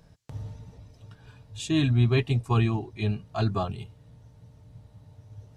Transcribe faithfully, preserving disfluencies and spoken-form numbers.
She'll be waiting for you in Albany.